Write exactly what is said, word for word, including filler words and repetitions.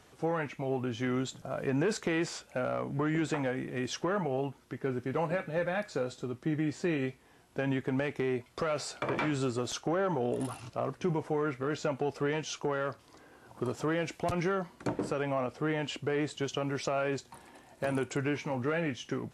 four inch mold is used. Uh, in this case, uh, we're using a, a square mold because if you don't happen to have access to the P V C, then you can make a press that uses a square mold out of two by fours, very simple, three inch square, with a three inch plunger, setting on a three inch base, just undersized, and the traditional drainage tube.